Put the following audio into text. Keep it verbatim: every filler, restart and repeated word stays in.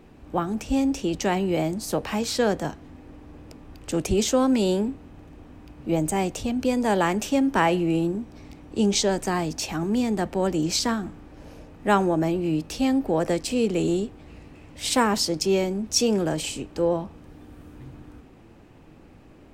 王天提专员所拍摄的。主题说明：远在天边的蓝天白云映射在墙面的玻璃上，让我们与天国的距离霎时间近了许多。